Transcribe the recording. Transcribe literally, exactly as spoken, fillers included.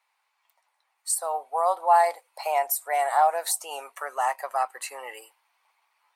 So Worldwide Pants ran out of steam for lack of opportunity.